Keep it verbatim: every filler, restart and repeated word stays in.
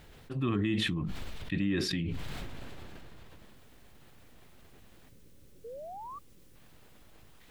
Do ritmo, diria assim.